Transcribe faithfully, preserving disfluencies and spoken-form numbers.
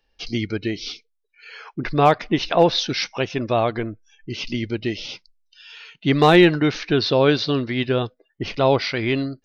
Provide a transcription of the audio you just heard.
ich liebe dich, und mag nicht auszusprechen wagen, ich liebe dich. Die Maienlüfte säuseln wieder, ich lausche hin,